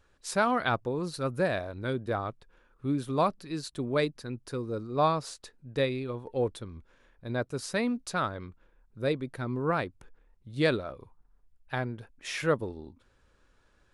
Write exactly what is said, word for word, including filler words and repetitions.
Sour apples are there, no doubt, whose lot is to wait until the last day of autumn, and at the same time they become ripe, yellow, and shriveled.